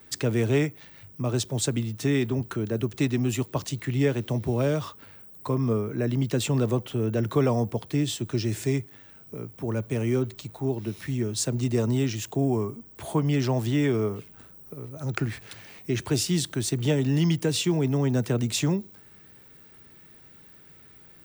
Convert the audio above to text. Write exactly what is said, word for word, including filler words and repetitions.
Qu'avéré, ma responsabilité est donc d'adopter des mesures particulières et temporaires, comme la limitation de la vente d'alcool à emporter, ce que j'ai fait pour la période qui court depuis samedi dernier jusqu'au premier janvier euh, euh, inclus. Et je précise que c'est bien une limitation et non une interdiction.